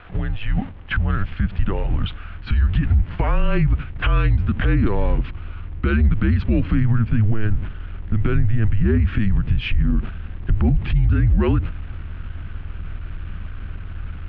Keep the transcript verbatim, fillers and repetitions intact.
wins you two hundred fifty dollars. So you're getting five times the payoff betting the baseball favorite if they win than betting the N B A favorite this year. And both teams, I think, relative